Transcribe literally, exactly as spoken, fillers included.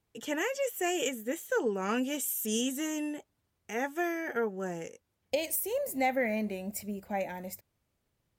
can I just say, is this the longest season ever or what? It seems never ending, to be quite honest.